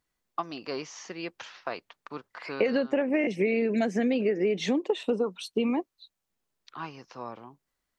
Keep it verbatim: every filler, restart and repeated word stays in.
Oh, amiga, isso seria perfeito, porque. Eu de outra vez vi umas amigas ir juntas fazer o procedimento. Ai, adoro.